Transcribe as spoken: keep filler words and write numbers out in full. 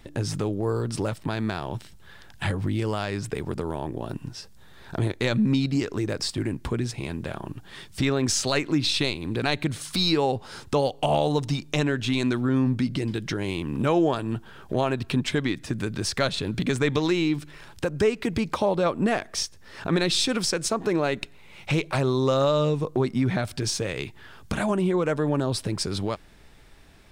As the words left my mouth, I realized they were the wrong ones. I mean, immediately that student put his hand down, feeling slightly shamed, and I could feel the, all of the energy in the room begin to drain. No one wanted to contribute to the discussion because they believed that they could be called out next. I mean, I should have said something like, hey, I love what you have to say, but I want to hear what everyone else thinks as well.